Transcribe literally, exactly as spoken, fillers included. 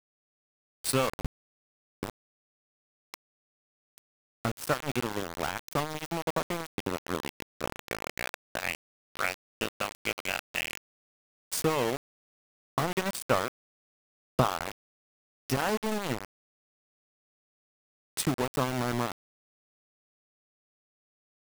So, I'm starting to get a little lax on these motherfuckers because I really don't give a goddamn. Right? Just don't give a goddamn. So, I'm gonna start by diving in to what's on my mind.